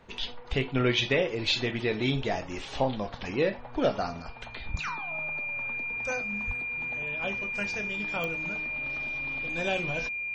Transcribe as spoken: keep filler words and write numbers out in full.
Teknolojide erişilebilirliğin geldiği son noktayı burada anlattık. iPod Touch'ta menü kavramında neler var?